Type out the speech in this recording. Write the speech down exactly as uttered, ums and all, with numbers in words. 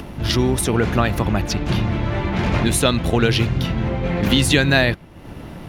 jour sur le plan informatique. Nous sommes prologiques, visionnaires.